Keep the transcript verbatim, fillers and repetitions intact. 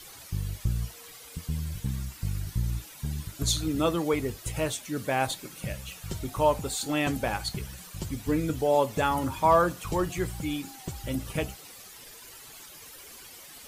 This is another way to test your basket catch. We call it the slam basket. You bring the ball down hard towards your feet and catch.